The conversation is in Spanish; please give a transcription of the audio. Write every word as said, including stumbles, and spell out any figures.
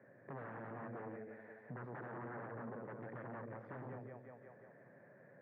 Buscar una razón de practicar natación.